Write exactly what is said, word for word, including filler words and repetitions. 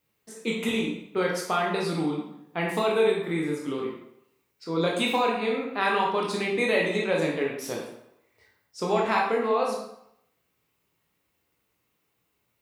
Italy to expand his rule and further increase his glory. So, lucky for him, an opportunity readily presented itself. So, what happened was